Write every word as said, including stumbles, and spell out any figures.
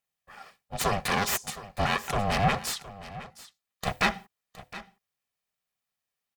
Unser Gast, Martha Nimitz.